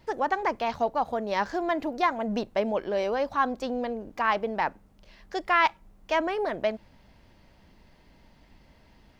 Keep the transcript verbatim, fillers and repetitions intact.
รู้สึกว่าตั้งแต่แกคบกับคนเนี้ยคือมันทุกอย่างมันบิดไปหมดเลยเว้ยความจริงมันกลายเป็นแบบคือกลายแกไม่เหมือนเป็น